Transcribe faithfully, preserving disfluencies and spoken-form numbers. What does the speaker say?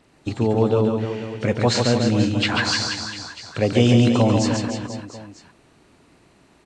ich dôvodov pre posledný čas, pre dejiny konca.